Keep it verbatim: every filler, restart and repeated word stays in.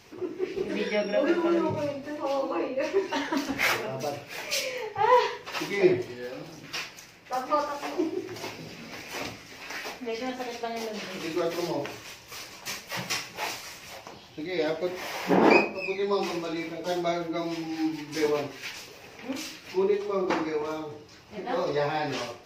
Videographer pala. Huwag mo naman ito. Mamamaya. Dapat. Sige. Takbo, takbo. Medyo nasakit lang yung lagi. Sige, kwatro mo. Sige, apat. Kapunin mo ang pambalikan kan hanggang bewang. Kunin mo hanggang bewang. Ito, yahan o.